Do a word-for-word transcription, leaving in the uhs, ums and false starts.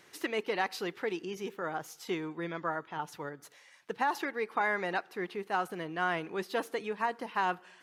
To make it actually pretty easy for us to remember our passwords. The password requirement up through two thousand nine was just that you had to have